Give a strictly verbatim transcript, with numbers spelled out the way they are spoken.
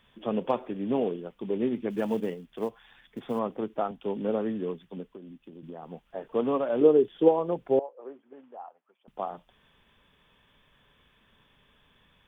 fanno parte di noi, arcobaleni che abbiamo dentro, che sono altrettanto meravigliosi come quelli che vediamo. Ecco, allora, allora il suono può risvegliare questa parte.